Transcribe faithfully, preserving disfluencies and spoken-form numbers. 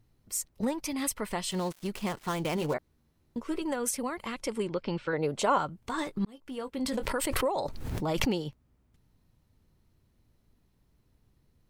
LinkedIn has professionals you can't find anywhere, including those who aren't actively looking for a new job, but might be open to the perfect role, like me.